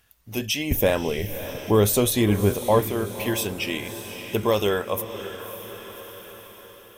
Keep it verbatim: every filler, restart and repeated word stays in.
The Gee family were associated with Arthur Pearson Gee, the brother of